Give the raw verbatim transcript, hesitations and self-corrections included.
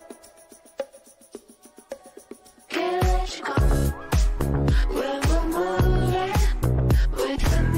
Can't let you go.